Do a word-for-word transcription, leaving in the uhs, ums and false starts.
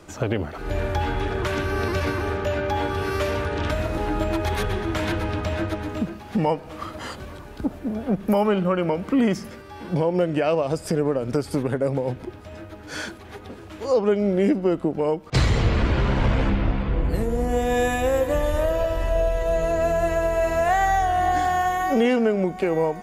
ಸರಿ madam. Ma'am ma'am ಇಲ್ಲಿ ನೋಡಿ ಮಾಮ್ ಪ್ಲೀಸ್. ಮಾಮ್ ನಂಗೆ ಯಾವ ಆಸ್ತಿ ಬೇಡ, ಅಂತಸ್ತು ಬೇಡ ಮಾಮ್. ಅವ್ರಂಗೆ ನೀವು ಬೇಕು ಮಾಮ್. ನೀವು ನಂಗೆ ಮುಖ್ಯ ಮಾಮ್.